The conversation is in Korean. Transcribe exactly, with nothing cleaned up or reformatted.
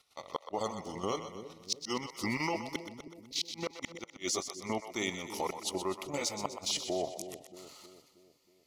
한 분은 지금 등록된 실명계좌에서 등록되어 있는 거래소를 통해서만 하시고